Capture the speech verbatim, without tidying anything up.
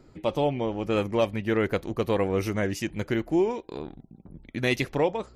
Потом вот этот главный герой, у которого жена висит на крюку, и на этих пробах